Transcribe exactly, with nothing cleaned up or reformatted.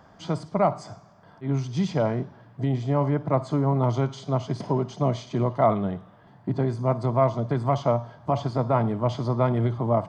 przez pracę. Już dzisiaj więźniowie pracują na rzecz naszej społeczności lokalnej i to jest bardzo ważne. To jest wasza, wasze zadanie, wasze zadanie wychowawcze.